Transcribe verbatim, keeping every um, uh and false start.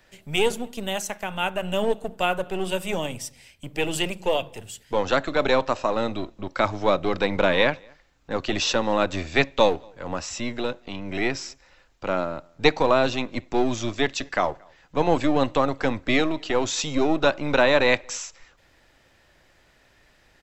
mesmo que nessa camada não ocupada pelos aviões e pelos helicópteros. Bom, já que o Gabriel está falando do carro voador da Embraer, é o que eles chamam lá de V TOL, é uma sigla em inglês para decolagem e pouso vertical. Vamos ouvir o Antônio Campelo, que é o C E O da Embraer X.